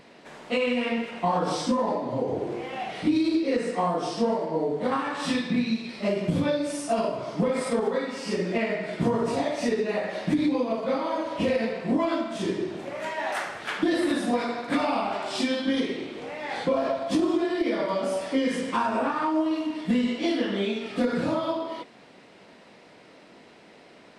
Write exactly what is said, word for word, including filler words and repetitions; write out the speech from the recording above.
and our stronghold. He is our stronghold. God should be a place of restoration and protection that people of God can run to. This is what God should be. But too many of us is allowing the enemy to come